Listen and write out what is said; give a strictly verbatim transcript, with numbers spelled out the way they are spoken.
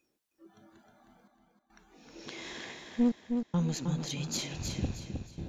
маму смотреть.